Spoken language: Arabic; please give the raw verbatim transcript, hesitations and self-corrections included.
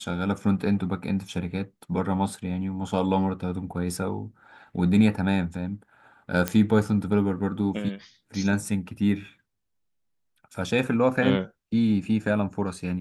شغالة فرونت اند وباك اند في شركات بره مصر يعني، وما شاء الله مرتباتهم كويسة و... والدنيا تمام فاهم. آه، في بايثون ديفلوبر برضو، في امم. فريلانسنج كتير. فشايف اللي هو فاهم، امم. في في فعلا فرص يعني.